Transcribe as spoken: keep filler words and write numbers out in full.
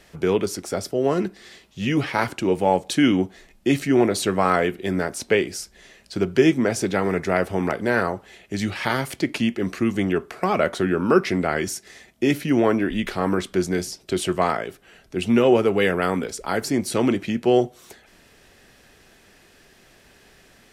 build a successful one, you have to evolve too if you want to survive in that space. So the big message I want to drive home right now is you have to keep improving your products or your merchandise if you want your e-commerce business to survive. There's no other way around this. I've seen so many people